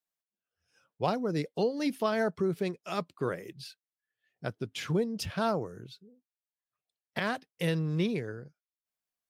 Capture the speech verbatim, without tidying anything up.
Why were the only fireproofing upgrades at the Twin Towers at and near